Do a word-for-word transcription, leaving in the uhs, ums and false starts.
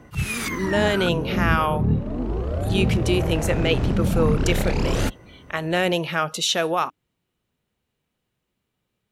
learning how you can do things that make people feel differently and learning how to show up.